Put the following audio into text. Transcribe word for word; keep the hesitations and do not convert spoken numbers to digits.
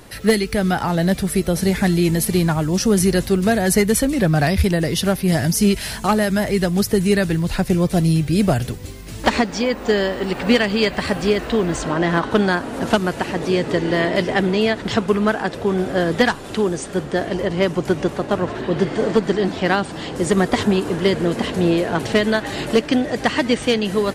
ذلك ما أعلنته في تصريح لنسرين علوش وزيرة المرأة سيدة سميرة مرعي خلال إشرافها أمس على مائدة مستديرة بالمتحف الوطني بباردو. التحديات الكبيرة هي تحديات تونس، معناها قلنا فما التحديات الأمنية، نحب المرأة تكون درع تونس ضد الإرهاب وضد التطرف وضد ضد الانحراف، لازم تحمي بلادنا وتحمي أطفالنا. لكن التحدي الثاني هو